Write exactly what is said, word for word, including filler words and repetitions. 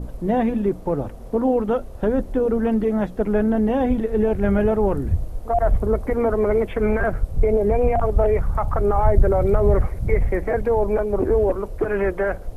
nähillik bolar. Bu urda hewet döwrülen deňeşdirlerine nähil ilerlemeler boldy. Garaşdyrlyk ýyllarymyň içinde enilen ýagdaý hakyna aýdylarına bir eseser döwrülen bir öwürlük derejede